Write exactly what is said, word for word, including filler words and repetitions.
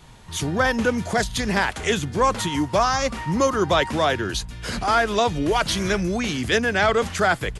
Random Question Hat is brought to you by motorbike riders. I love watching them weave in and out of traffic.